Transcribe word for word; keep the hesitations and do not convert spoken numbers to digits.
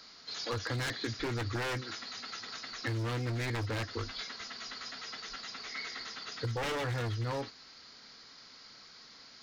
or connected to the grid and run the meter backwards. The boiler has no